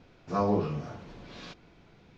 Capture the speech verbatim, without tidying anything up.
заложено.